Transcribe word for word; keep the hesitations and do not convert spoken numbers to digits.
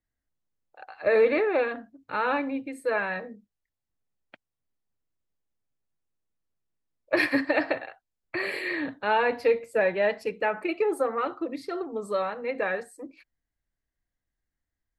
Öyle mi? Aa, ne güzel. Aa, çok güzel gerçekten. Peki o zaman konuşalım o zaman. Ne dersin?